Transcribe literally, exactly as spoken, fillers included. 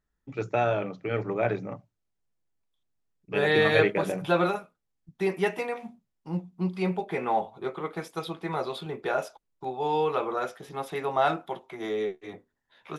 Siempre está en los primeros lugares, ¿no? De Eh, Latinoamérica. Pues la- la verdad, ti- ya tiene un, un- un tiempo que no. Yo creo que estas últimas dos Olimpiadas que hubo, la verdad es que sí nos ha ido mal porque